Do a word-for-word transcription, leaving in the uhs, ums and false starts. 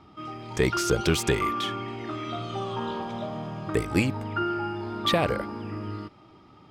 takes center stage. They leap, chatter,